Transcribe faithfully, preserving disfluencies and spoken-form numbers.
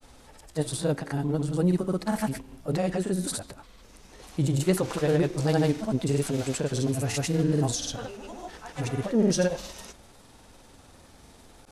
To są no, dzwoni potrafi. Oddaje każdy z duszka. I dziecko, które poznaje po tym dziecko, że ma właśnie nozdrze. Właśnie po tym, że